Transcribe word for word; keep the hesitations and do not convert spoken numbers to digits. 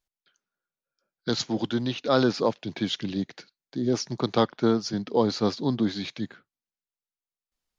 Es wurde nicht alles auf den Tisch gelegt, die ersten Kontakte sind äußerst undurchsichtig.